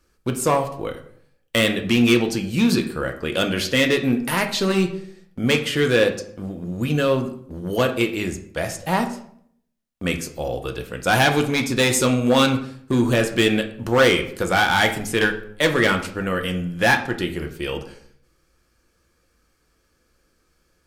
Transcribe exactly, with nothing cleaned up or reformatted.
with software and being able to use it correctly, understand it, and actually make sure that we know what it is best at makes all the difference. I have with me today someone who has been brave, because I, I consider every entrepreneur in that particular field